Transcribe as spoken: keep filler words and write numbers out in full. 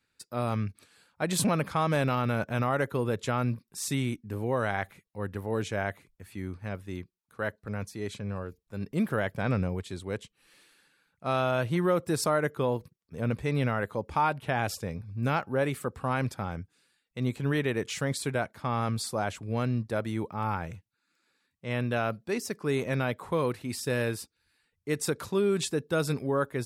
Um, I just want to comment on a, an article that John C. Dvorak, or Dvorak, if you have the correct pronunciation or the incorrect, I don't know which is which. Uh, he wrote this article, an opinion article, Podcasting, Not Ready for Prime Time. And you can read it at shrinkster.com slash 1WI. And uh, basically, and I quote, he says, it's a kludge that doesn't work as